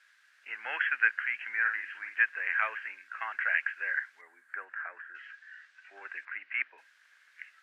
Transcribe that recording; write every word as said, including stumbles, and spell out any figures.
In most of the Cree communities, we did the housing contracts there, where we built houses for the Cree people.